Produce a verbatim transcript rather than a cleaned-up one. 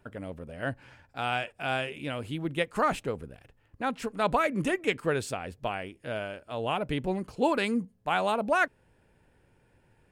working over there, uh, uh, you know, he would get crushed over that. Now, tr- now Biden did get criticized by uh, a lot of people, including by a lot of black